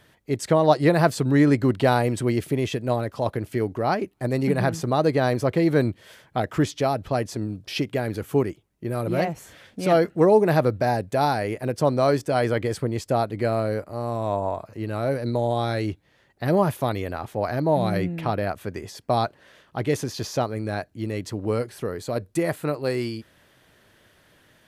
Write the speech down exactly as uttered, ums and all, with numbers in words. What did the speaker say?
it's kind of like you're going to have some really good games where you finish at nine o'clock and feel great. And then you're mm-hmm. going to have some other games, like even uh, Chris Judd played some shit games of footy. You know what I mean? Yes. So yeah. we're all going to have a bad day. And it's on those days, I guess, when you start to go, oh, you know, am I, am I funny enough or am I mm. cut out for this? But I guess it's just something that you need to work through. So I definitely...